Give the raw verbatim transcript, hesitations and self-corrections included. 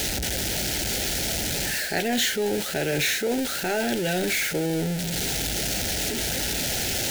Хорошо, хорошо, хорошо.